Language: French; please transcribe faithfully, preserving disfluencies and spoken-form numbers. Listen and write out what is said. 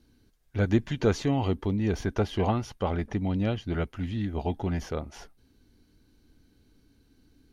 La députation répondit à cette assurance par les témoignages de la plus vive reconnaissance.